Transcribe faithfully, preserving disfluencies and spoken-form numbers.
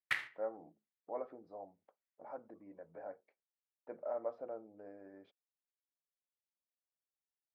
فاهم، ولا في نظام ولا حد بينبهك، تبقى مثلًا